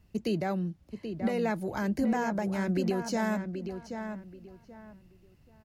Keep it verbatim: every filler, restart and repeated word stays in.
tỷ đồng. Đây là vụ án thứ ba bà Nhàn bị điều tra.